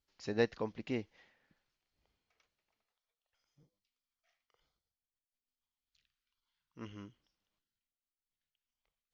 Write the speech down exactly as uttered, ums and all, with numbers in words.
Ça doit être compliqué. Mhm.